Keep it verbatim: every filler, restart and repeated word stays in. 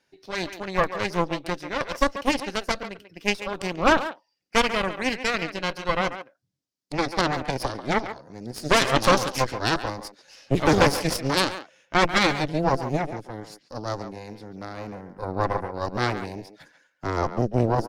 play twenty-yard plays or be good to go. That's not the case, because that's not been the, the case all game long. Gotta gotta read it there, and he didn't have to go out there. No, it's not on the case all year long. I mean, this is right. It's also true for offense. It's just not. I agree that he wasn't here for the first eleven games or nine or, or whatever, well, nine games. Uh, but he was